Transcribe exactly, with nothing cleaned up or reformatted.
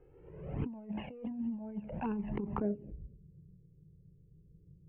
Мультфильм «Мультазбука».